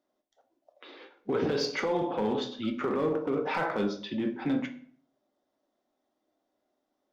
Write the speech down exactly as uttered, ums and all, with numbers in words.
With his troll post, he provoked the hackers to do penetration